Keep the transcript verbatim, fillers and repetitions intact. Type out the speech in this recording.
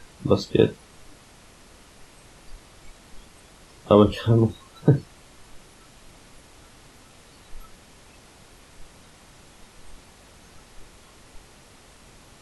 Basket. Ah ouais, carrément.